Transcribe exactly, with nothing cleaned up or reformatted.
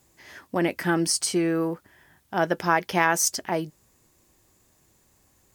when it comes to uh, the podcast. I